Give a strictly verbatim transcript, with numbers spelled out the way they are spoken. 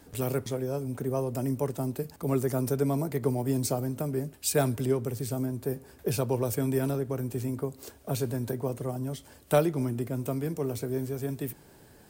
Es la responsabilidad de un cribado tan importante como el de cáncer de mama, que como bien saben también se amplió precisamente esa población diana de cuarenta y cinco a setenta y cuatro años, tal y como indican también pues, las evidencias científicas.